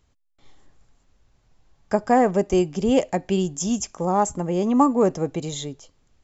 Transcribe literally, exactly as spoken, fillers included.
какая в этой игре опередить классного я не могу этого пережить